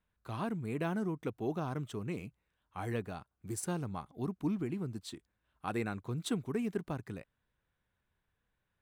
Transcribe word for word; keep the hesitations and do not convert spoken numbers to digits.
Car மேடான ரோட்டுல போக ஆரம்பிச்சோனே அழகா விசாலமா ஒரு புல்வெளி வந்துச்சு, அதை நான் கொஞ்சம் கூட எதிர்பார்க்கல.